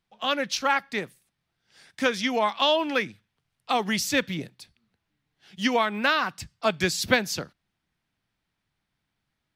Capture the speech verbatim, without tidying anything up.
unattractive because you are only a recipient. You are not a dispenser.